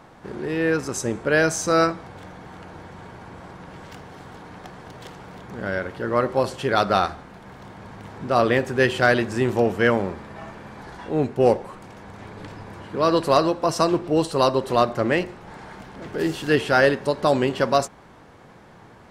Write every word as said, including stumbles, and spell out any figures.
Beleza, sem pressa. Já era. Aqui agora eu posso tirar da, da lenta e deixar ele desenvolver um, um pouco. E lá do outro lado, eu vou passar no posto lá do outro lado também. Pra gente deixar ele totalmente abastecido.